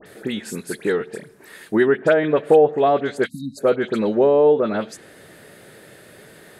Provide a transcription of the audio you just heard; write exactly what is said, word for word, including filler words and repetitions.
peace and security. We retain the fourth largest defense budget in the world and have